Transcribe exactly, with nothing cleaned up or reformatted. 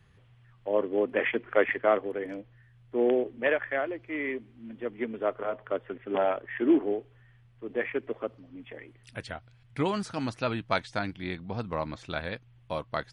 और वो दहशत का शिकार हो रहे हों। तो मेरा ख्याल है कि जब ये मुज़ाकरात का सिलसिला शुरू हो तो दहशत तो खत्म होनी चाहिए। अच्छा, ड्रोन्स का मसला भी पाकिस्तान के लिए एक बहुत बड़ा मसला है और पाकिस्तान